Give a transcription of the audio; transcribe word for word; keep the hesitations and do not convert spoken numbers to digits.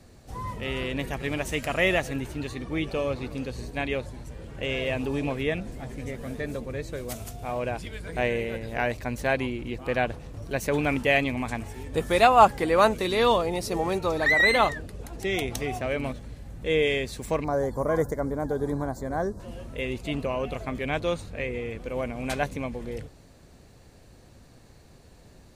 Eh, en estas primeras seis carreras, en distintos circuitos, distintos escenarios, eh, anduvimos bien, así que contento por eso y bueno, ahora eh, a descansar y, y esperar la segunda mitad de año con más ganas. ¿Te esperabas que levante Leo en ese momento de la carrera? Sí, sí, sabemos eh, su forma de correr este campeonato de turismo nacional, eh, distinto a otros campeonatos, eh, pero bueno, una lástima porque